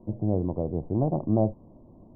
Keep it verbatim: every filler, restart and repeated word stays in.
στη Νέα Δημοκρατία σήμερα με